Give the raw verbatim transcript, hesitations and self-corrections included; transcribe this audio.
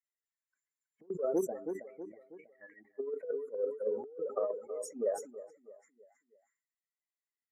He was scientific and reporter for the whole of Asia.